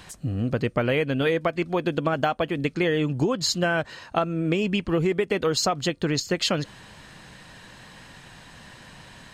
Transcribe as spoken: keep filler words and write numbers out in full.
Hmm, pati pala yan. Ano? Eh, pati po ito mga dapat yung declare yung goods na um, may be prohibited or subject to restrictions.